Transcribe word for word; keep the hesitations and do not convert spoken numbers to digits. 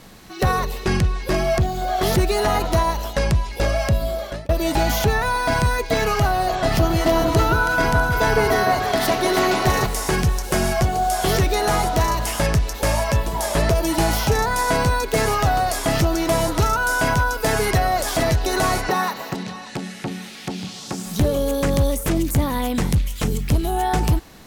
That, shake it like that. Baby, just shake it away. Show me that love every day. Shake it like that. Shake it like that. Baby, just shake it away. Show me that love every day. Shake it like that. Just in time, you came around.